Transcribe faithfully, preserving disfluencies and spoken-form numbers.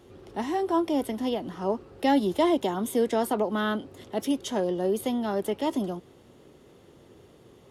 香港嘅整體人口較而家係減少咗十六萬，係撇除女性外籍家庭傭